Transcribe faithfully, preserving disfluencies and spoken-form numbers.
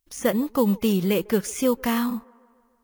dẫn cùng tỷ lệ cược siêu cao.